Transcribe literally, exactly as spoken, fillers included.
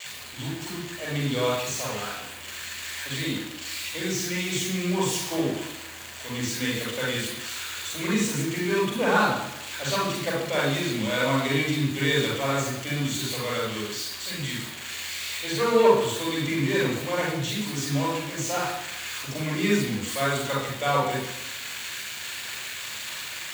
Lucro é melhor que salário. Adivinha, eu ensinei isso em Moscou, quando ensinei capitalismo. Os comunistas entenderam tudo errado. Achavam que capitalismo era uma grande empresa parasitando os seus trabalhadores. Isso é ridículo. Eles foram loucos quando entenderam como era ridículo esse modo de pensar. O comunismo faz o capital